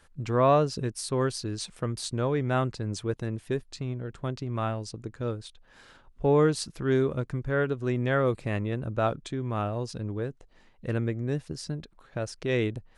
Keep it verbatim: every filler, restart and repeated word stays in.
draws its sources from snowy mountains within fifteen or twenty miles of the coast, pours through a comparatively narrow canyon about two miles in width in a magnificent cascade